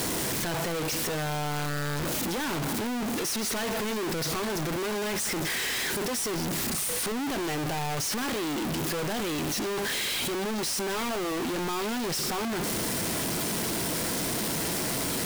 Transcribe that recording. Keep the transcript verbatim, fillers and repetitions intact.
tā teikt, jā, nu, es visu laiku minu tos pamatus, bet man liekas, ka nu, tas ir fundamentāli svarīgi to darīt. Nu, ja mums nav, ja mājas pamat